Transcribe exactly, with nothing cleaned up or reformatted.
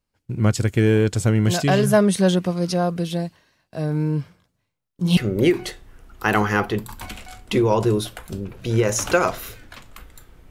Macie takie czasami myśli? No, Elza że... myślę, że powiedziałaby, że um, nie... Commute. I don't have to do all those B S stuff.